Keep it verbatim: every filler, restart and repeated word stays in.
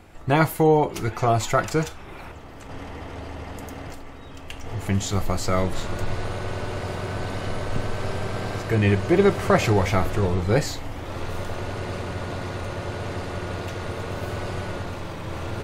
Now for the class tractor. We'll finish this off ourselves. It's going to need a bit of a pressure wash after all of this.